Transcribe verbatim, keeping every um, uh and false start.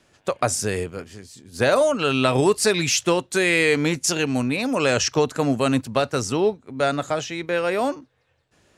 טוב, אז זהו, לרוץ לשתות מיץ רימונים, או להשקות כמובן את בת הזוג, בהנחה שהיא בהיריון?